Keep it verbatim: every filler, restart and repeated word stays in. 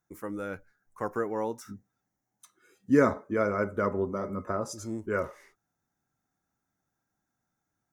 from the corporate world? Yeah, yeah, I've dabbled in that in the past. Mm-hmm. Yeah.